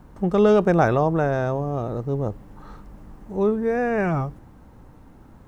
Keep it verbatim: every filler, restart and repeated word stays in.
มันก็เลิกกันเป็นหลายรอบแล้วอะแล้วคือแบบโอ้ยแย่